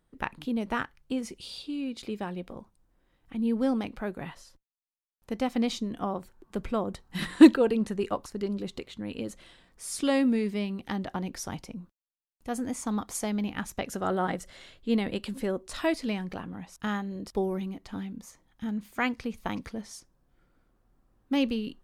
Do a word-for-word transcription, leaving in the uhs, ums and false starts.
back, you know, that is hugely valuable and you will make progress. The definition of the plod, according to the Oxford English Dictionary, is slow-moving and unexciting. Doesn't this sum up so many aspects of our lives? You know, it can feel totally unglamorous and boring at times and frankly thankless. Maybe